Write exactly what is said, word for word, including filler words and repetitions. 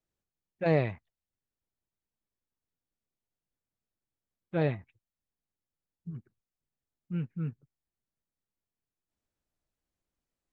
对对，嗯嗯嗯